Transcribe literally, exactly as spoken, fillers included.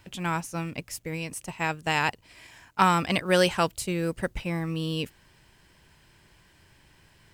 such an awesome experience to have that. Um, and it really helped to prepare me